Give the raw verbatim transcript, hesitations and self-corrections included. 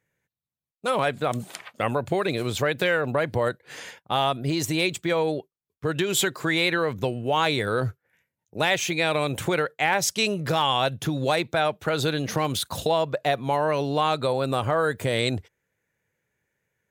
No, I, I'm I'm reporting. It was right there in Breitbart. Um, he's the H B O producer, creator of The Wire, lashing out on Twitter, asking God to wipe out President Trump's club at Mar-a-Lago in the hurricane.